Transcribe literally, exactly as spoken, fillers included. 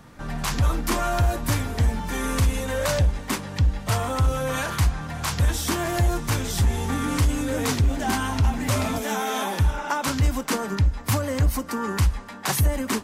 Non puoi mentire, oh yeah, deixa eu te girar. Abre, abre o livro todo, vou ler o futuro. A sério que